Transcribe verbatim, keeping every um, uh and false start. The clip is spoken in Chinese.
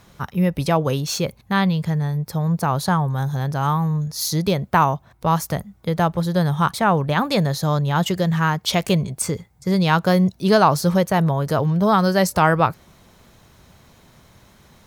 啊，因为比较危险。那你可能从早上，我们可能早上十点到 Boston， 就到波士顿的话，下午两点的时候你要去跟他 check in 一次，就是你要跟一个老师会在某一个，我们通常都在 Starbucks。